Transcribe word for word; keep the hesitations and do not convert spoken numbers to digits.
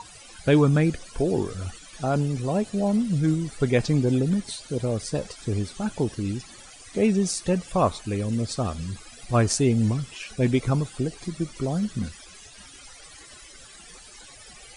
They were made poorer, and like one who, forgetting the limits that are set to his faculties, gazes steadfastly on the sun, by seeing much they become afflicted with blindness.